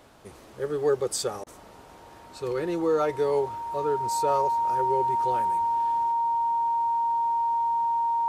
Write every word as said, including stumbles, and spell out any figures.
everywhere but south. So anywhere I go other than south, I will be climbing.